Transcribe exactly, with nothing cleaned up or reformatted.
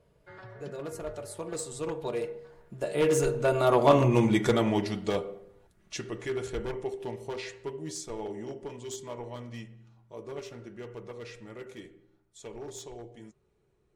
د دولت سره تر څوارلسو زرو پورې د ایډز د ناروغانو نوملیکنه موجود ده چې پکې د خیبر پښتونخوا شپږ ویشت سوه او یو پنځوس ناروغان دي او دغه شانتې بیا په دغه شمېره کې څلور سوه پنځه